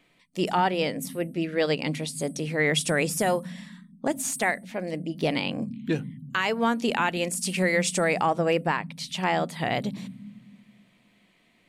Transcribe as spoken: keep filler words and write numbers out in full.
the audience would be really interested to hear your story. So let's start from the beginning. Yeah. I want the audience to hear your story all the way back to childhood.